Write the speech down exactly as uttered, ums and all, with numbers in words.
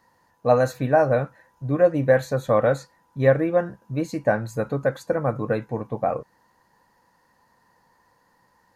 La desfilada dura diverses hores i arriben visitants de tota Extremadura i Portugal.